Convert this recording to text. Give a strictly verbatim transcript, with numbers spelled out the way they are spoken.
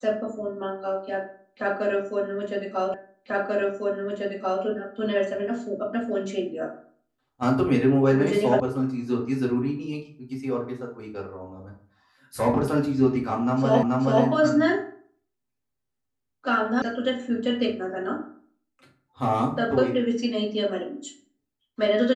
सबका फ़ोन माँगा, क्या क्या कर रहे हो फ़ोन में मुझे दिखाओ, क्या कर रहे हो फ़ोन में मुझे दिखाओ, तूने तूने मेरे से अपना फ़ो अपना फ़ोन छीन लिया। हाँ, तो मेरे मोबाइल में भी मुझे नहीं सौ पता पर्सनल चीज़ें होती हैं, ज़रूरी नहीं है कि किसी और के साथ वही कर रहा हूँगा मैं। सौ पर्सनल चीज़ें होती हैं, काम-धाम वाले सौ नाम सौ वाले इंसान। पर्सनल काम-धाम तुझे फ्यूचर देखना था ना, हाँ, तब तो कोई वही। प्राइवेसी नहीं थी हमारे बीच। मैंने तो